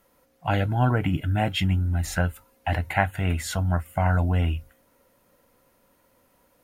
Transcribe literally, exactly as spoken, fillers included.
I am already imagining myself at a cafe somewhere far away.